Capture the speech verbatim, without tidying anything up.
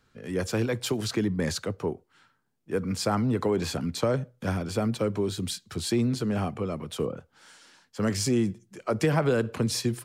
Jeg tager heller ikke to forskellige masker på. Jeg er den samme, jeg går i det samme tøj. Jeg har det samme tøj på som, på scenen, som jeg har på laboratoriet. Så man kan sige, og det har været et princip